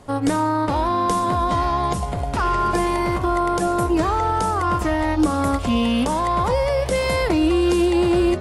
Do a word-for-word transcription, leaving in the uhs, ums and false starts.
아래도록 여제 먹이